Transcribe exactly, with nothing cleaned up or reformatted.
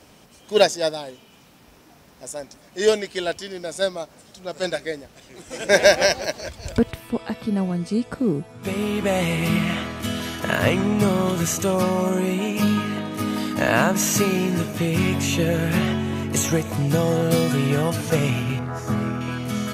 Kura si adhai. Asante. Hiyo ni Kilatini nasema tunapenda Kenya. But for Akina Wanjiku, baby, I know the story. I've seen the picture. It's written all over your face.